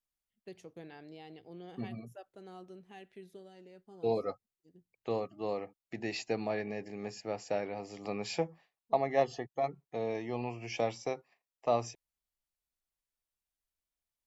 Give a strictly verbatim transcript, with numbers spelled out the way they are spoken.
de çok önemli. Yani onu Hı her hı. kasaptan aldığın her pirzolayla yapamazsın. Doğru. Yani. Doğru doğru. Bir de işte marine edilmesi vesaire hazırlanışı. Ama gerçekten e, yolunuz düşerse tavsiye